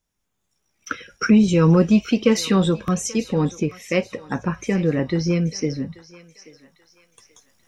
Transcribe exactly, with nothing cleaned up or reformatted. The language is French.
Plusieurs modifications au principe ont été faites à partir de la deuxième saison.